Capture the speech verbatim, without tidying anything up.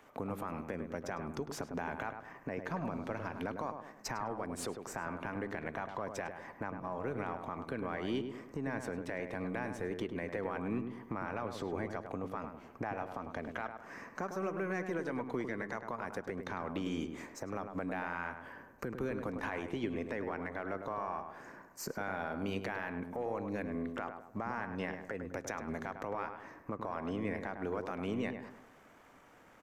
คุณผู้ฟังเป็นประจำทุกสัปดาห์ครับในค่ำวันพฤหัสแล้วก็เช้าวันศุกร์สามครั้งด้วยกันนะครับก็จะนำเอาเรื่องราวความเคลื่อนไหวที่น่าสนใจทางด้านเศรษฐกิจในไต้หวันมาเล่าสู่ให้กับคุณผู้ฟังได้รับฟังกันครับครับสำหรับเรื่องแรกที่เราจะมาคุยกันนะครับก็อาจจะเป็นข่าวดีสำหรับบรรดาเพื่อนๆคนไทยที่อยู่ในไต้หวันนะครับแล้วก็มีการโอนเงินกลับบ้านเนี่ยเป็นประจำนะครับเพราะว่าเมื่อก่อนนี้เนี่ยนะครับหรือว่าตอนนี้เนี่ย